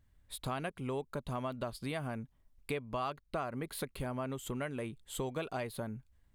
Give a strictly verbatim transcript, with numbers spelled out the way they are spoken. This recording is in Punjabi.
ਸਥਾਨਕ ਲੋਕ ਕਥਾਵਾਂ ਦੱਸਦੀਆਂ ਹਨ ਕਿ ਬਾਘ ਧਾਰਮਿਕ ਸਿੱਖਿਆਵਾਂ ਨੂੰ ਸੁਣਨ ਲਈ ਸੋਗਲ ਆਏ ਸਨ।